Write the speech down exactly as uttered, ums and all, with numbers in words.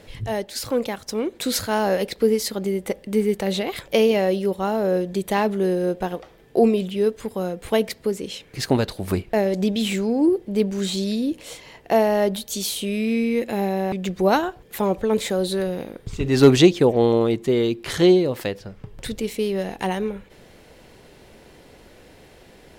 Euh, tout sera en carton, tout sera euh, exposé sur des, éta- des étagères et il euh, y aura euh, des tables euh, par, au milieu pour, euh, pour exposer. Qu'est-ce qu'on va trouver ? euh, Des bijoux, des bougies, euh, du tissu, euh, du bois, enfin plein de choses. Euh. C'est des objets qui auront été créés en fait ? Tout est fait euh, à la main.